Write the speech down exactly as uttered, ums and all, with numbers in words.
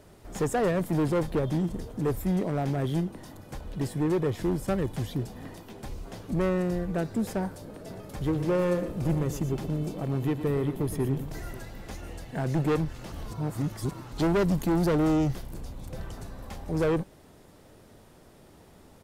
C'est ça, il y a un philosophe qui a dit, les filles ont la magie de soulever des choses sans les toucher. Mais dans tout ça, je voulais dire merci beaucoup à mon vieux père Eric Osiri, à Dugan. Je voulais dire que vous allez, vous allez